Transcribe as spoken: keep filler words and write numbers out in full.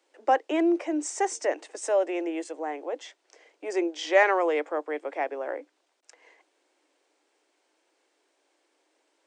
but inconsistent facility in the use of language, using generally appropriate vocabulary,